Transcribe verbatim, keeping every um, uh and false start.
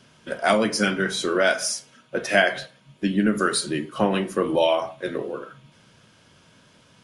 Alexander Seress attacked the university, calling for law and order.